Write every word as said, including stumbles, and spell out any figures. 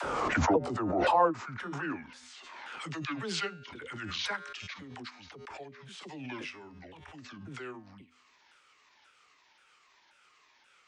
He felt that they were hard-featured realists, and that they resented an exactitude which was the produce of a leisure not within their reach.